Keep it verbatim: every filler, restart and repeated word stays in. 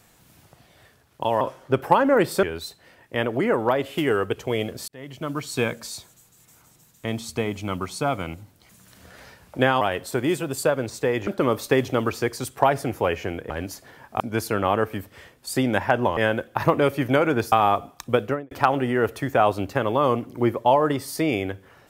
All right, the primary is, and we are right here between stage number six and stage number seven. Now, right, so these are the seven stages. The symptom of stage number six is price inflation. Uh, this or not, or if you've seen the headline. And I don't know if you've noted this, uh, but during the calendar year of two thousand ten alone, we've already seen